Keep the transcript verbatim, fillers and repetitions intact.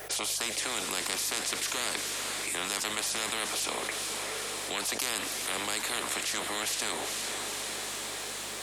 So stay tuned, like I said, subscribe. You'll never miss another episode. Once again, I'm Mike Hurton for Trooper Stew.